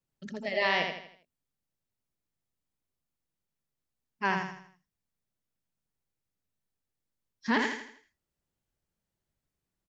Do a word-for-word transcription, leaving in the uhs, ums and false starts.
เข้าใจได้ค่ะฮะ